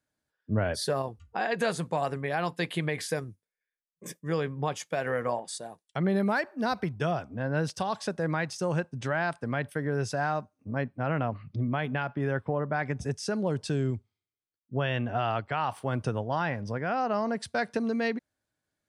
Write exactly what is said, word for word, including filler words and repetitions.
Right. So it doesn't bother me. I don't think he makes them really much better at all. So, I mean, it might not be done. And there's talks that they might still hit the draft. They might figure this out. Might, I don't know. He might not be their quarterback. It's, it's similar to when uh, Goff went to the Lions. Like, oh, don't expect him to maybe